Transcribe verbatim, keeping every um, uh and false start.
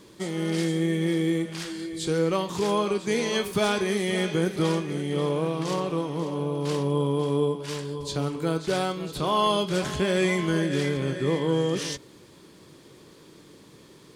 چرا خوردی فریب دنیا رو؟ چند قدم تا به خیمه دشت